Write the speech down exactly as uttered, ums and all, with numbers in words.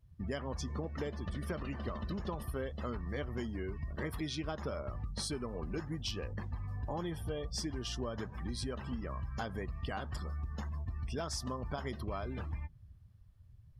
Garantie complète du fabricant. Tout en fait un merveilleux réfrigérateur selon le budget. En effet, c'est le choix de plusieurs clients avec quatre classements par étoile